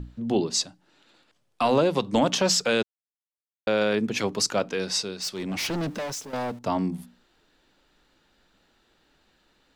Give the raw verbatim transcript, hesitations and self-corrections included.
відбулося. Але водночас е, е, він почав випускати свої машини Тесла, там